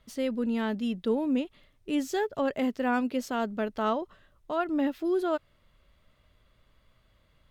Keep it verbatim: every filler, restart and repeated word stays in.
سے بنیادی دو میں عزت اور احترام کے ساتھ برتاؤ اور محفوظ اور